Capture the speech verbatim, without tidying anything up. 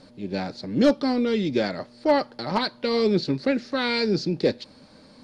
You got some milk on there, you got a fork, a hot dog, and some french fries, and some ketchup.